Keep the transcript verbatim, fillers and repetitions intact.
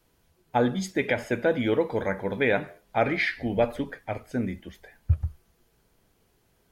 Albiste kazetari orokorrak, ordea, arrisku batzuk hartzen dituzte.